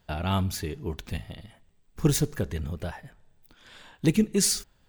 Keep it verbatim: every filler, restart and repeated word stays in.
آرام سے اٹھتے ہیں، فرصت کا دن ہوتا ہے۔ لیکن اس